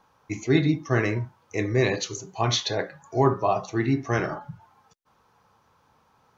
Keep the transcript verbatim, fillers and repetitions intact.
Be three D printing in minutes with the PunchTech OrdBot three D printer.